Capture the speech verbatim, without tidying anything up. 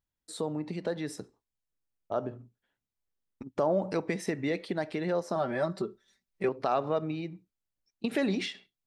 pessoa muito irritadiça, sabe? Então eu percebia que naquele relacionamento eu tava me infeliz,